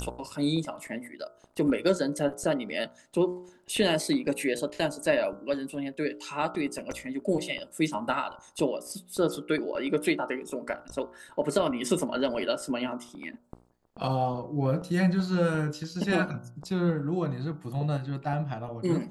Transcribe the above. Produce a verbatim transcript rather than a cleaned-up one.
说很影响全局的。就每个人在在里面，就虽然是一个角色，但是在五个人中间，对他对整个全局贡献也非常大的。就我这是对我一个最大的这种感受。我不知道你是怎么认为的，什么样的体验？呃，我的体验就是，其实现在就是，如果你是普通的就是单排的，我觉得